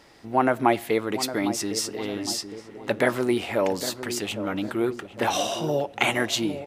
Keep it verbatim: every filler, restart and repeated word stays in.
One of my favorite experiences is the Beverly Hills Precision Running Group. The whole energy